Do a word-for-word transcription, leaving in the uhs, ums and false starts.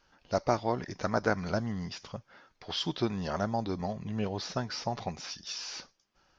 La parole est à Madame la ministre, pour soutenir l'amendement numéro cinq cent trente-six.